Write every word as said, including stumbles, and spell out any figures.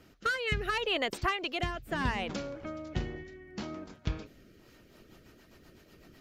Hi, I'm Heidi, and it's time to get outside.